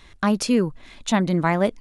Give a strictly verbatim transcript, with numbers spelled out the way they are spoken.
I too, chimed in Violet.